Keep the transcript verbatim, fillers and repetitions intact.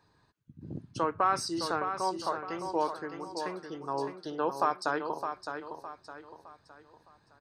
在巴士上剛才經過屯門青田路見到發仔局